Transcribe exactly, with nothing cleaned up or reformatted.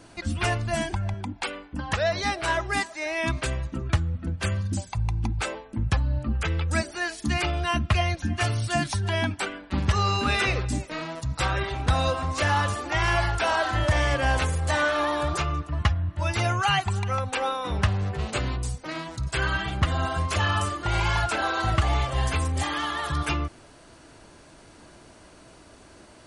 It's within, playing a rhythm, resisting against the system. Ooh-wee. I know just never let us down. Pull your rights from wrong. I know just never let us down.